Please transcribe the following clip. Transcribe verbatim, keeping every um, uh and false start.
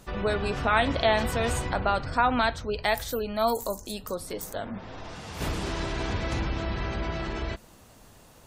where we find answers about how much we actually know of ecosystem.